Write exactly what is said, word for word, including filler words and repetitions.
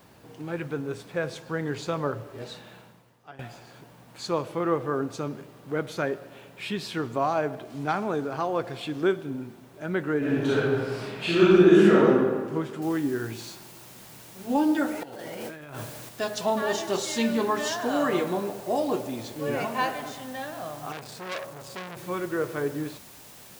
It might have been this past spring or summer. Yes. I saw a photo of her on some website. She survived not only the Holocaust, she lived and emigrated to, she lived in Israel post-war years. Wonderful. Yeah. That's almost a singular story among all of these. Yeah. How did you know? I saw, I saw a photograph I had used